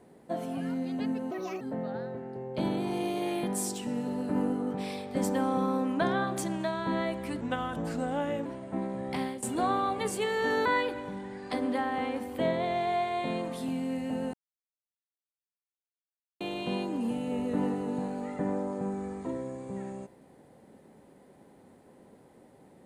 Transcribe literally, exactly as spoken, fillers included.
It's true, there's no mountain I could not climb as long as you and I thank you.